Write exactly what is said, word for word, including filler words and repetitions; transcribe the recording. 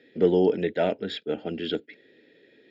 Below in the darkness were hundreds of people.